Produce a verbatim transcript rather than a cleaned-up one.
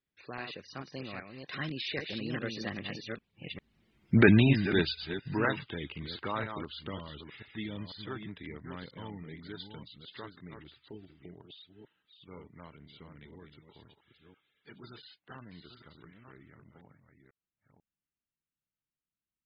flash of something or a tiny shift in the universe's energy. Beneath this breathtaking sky full of stars, the uncertainty of my own existence struck me with full force, though not in so many words, of course. It was a stunning discovery for a young boy.